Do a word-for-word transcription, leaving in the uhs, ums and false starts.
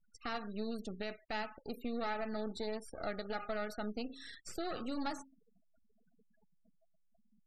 have used Webpack if you are a Node.js uh, developer or something. So you must